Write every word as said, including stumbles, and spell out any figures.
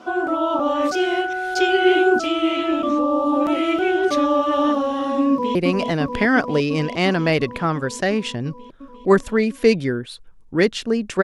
And apparently in animated conversation were three figures richly dressed.